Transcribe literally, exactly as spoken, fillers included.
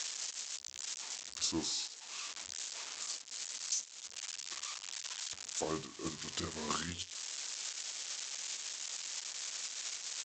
ist das, weil, also der war richtig